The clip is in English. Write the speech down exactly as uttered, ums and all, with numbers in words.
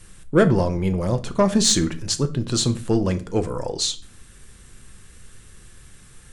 Reblong, meanwhile, took off his suit and slipped into some full-length overalls.